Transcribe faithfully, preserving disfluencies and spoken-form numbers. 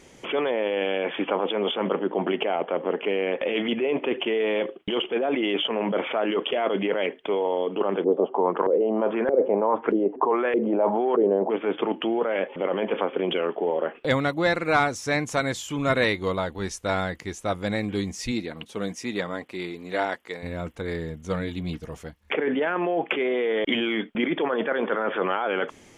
La situazione si sta facendo sempre più complicata perché è evidente che gli ospedali sono un bersaglio chiaro e diretto durante questo scontro e immaginare che i nostri colleghi lavorino in queste strutture veramente fa stringere il cuore. È una guerra senza nessuna regola questa che sta avvenendo in Siria, non solo in Siria ma anche in Iraq e in altre zone limitrofe. Crediamo che il diritto umanitario internazionale, la